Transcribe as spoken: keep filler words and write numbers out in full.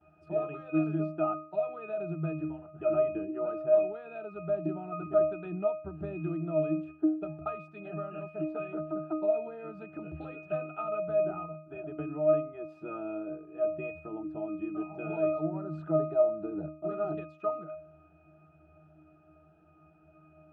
Smarty, when's this start? I wear that as a badge of honour. Yeah, I know you do. You always have. I wear that as a badge of honour. The fact that they're not prepared to acknowledge the pasting everyone else received, I wear as a complete and utter badge of honour. They, they've been riding us uh, our death for a long time, Jim. But uh, why, why does Scotty go and do that? We just get stronger.